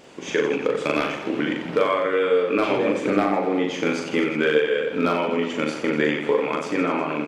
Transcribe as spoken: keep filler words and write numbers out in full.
și un personaj public, dar n-am avut, n-am avut niciun schimb de, n-am avut niciun schimb de informații, n-am anunțat